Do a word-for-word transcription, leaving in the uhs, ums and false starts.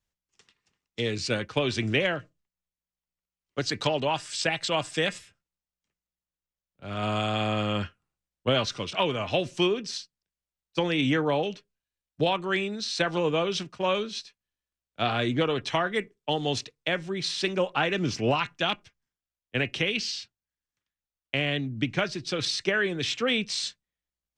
is uh, closing there. What's it called? Off Saks off Fifth. Uh, what else closed? Oh, the Whole Foods. It's only a year old. Walgreens, several of those have closed. Uh, you go to a Target, almost every single item is locked up in a case. And because it's so scary in the streets,